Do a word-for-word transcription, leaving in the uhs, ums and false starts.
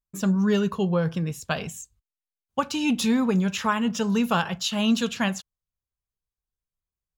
some really cool work in this space. What do you do when you're trying to deliver a change or transformation